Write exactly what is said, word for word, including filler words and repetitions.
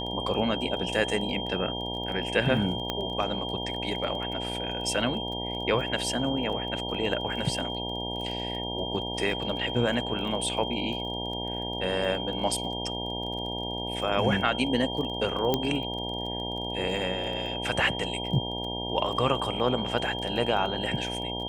المكرونه دي قابلتها تاني امتى بقى؟ قابلتها مم. وبعد ما كنت كبير بقى واحنا في ثانوي، يا واحنا في ثانوي يا واحنا في كليه، لا واحنا في ثانوي. وكنت كنا بنحب بقى ناكل انا واصحابي ايه آه من مصمت. فواحنا مم. قاعدين بناكل الراجل آه فتح التلاجة، واجرك الله لما فتح التلاجة على اللي احنا شفناه.